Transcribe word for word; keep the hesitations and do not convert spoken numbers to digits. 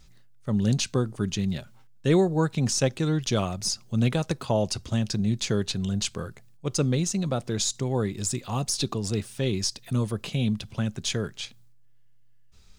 from Lynchburg, Virginia. They were working secular jobs when they got the call to plant a new church in Lynchburg. What's amazing about their story is the obstacles they faced and overcame to plant the church.